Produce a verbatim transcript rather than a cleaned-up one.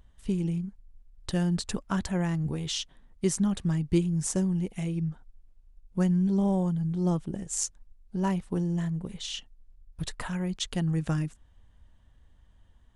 feeling, turned to utter anguish, is not my being's only aim. When lorn and loveless, life will languish, but courage can revive.